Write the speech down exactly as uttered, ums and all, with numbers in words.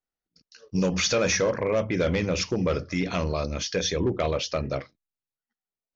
No obstant això, ràpidament es convertí en l'anestèsia local estàndard.